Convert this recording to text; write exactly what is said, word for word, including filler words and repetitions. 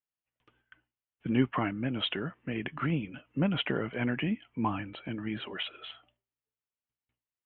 The new Prime Minister made Green Minister of Energy, Mines and Resources.